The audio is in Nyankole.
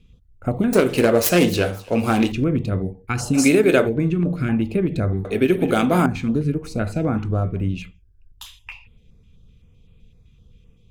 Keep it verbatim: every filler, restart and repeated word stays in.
Kakwenza Rukirabashaija omuhandiki w'ebitabo asingire ebirabo bingi mu kuhandika ebitabo ebiri kugamba aha nshonga eziri kusaasa abantu ba buriijo.